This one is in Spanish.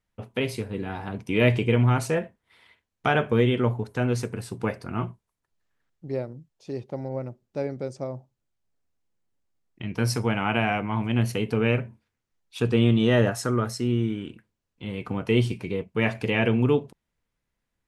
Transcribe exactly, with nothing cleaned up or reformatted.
los precios de las actividades que queremos hacer para poder irlo ajustando ese presupuesto, ¿no? Bien, sí, está muy bueno, está bien pensado. Entonces, bueno, ahora más o menos necesito ver, yo tenía una idea de hacerlo así, eh, como te dije, que, que puedas crear un grupo